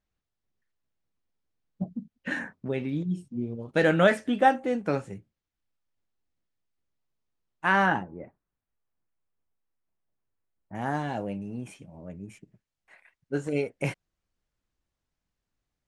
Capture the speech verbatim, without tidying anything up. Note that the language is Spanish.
Buenísimo. Pero no es picante entonces. Ah, ya. Ah, buenísimo, buenísimo. Entonces,